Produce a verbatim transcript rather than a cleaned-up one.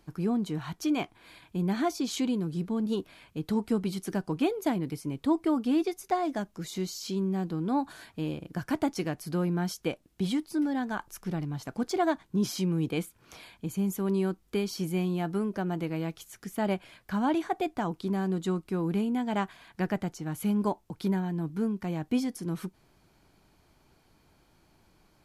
ひゃくよんじゅうはちねん、那覇市首里の義母に東京美術学校、現在のですね東京芸術大学出身などの、えー、画家たちが集いまして美術村が作られました。こちらが西向です。えー、戦争によって自然や文化までが焼き尽くされ変わり果てた沖縄の状況を憂いながら、画家たちは戦後沖縄の文化や美術の復